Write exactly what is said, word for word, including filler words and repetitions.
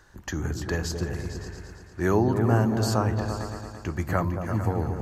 To his destiny, the old man decided to become involved.